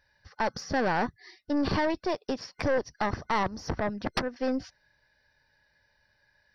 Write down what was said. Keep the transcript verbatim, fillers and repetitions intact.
Uppsala inherited its coat of arms from the province